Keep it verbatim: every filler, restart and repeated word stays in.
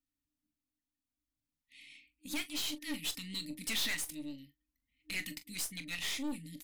Я не считаю, что много путешествовала. Этот пусть небольшой, но